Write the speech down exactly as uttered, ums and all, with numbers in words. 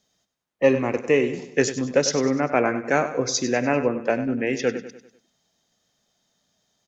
El martell es munta sobre una palanca oscil·lant al voltant d'un eix horitzontal.